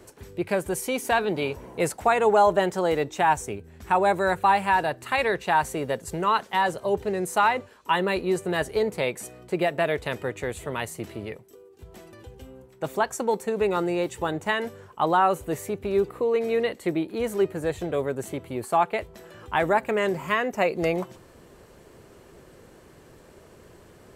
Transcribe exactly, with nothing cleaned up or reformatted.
because the C seventy is quite a well-ventilated chassis. However, if I had a tighter chassis that's not as open inside, I might use them as intakes to get better temperatures for my C P U. The flexible tubing on the H one ten allows the C P U cooling unit to be easily positioned over the C P U socket. I recommend hand tightening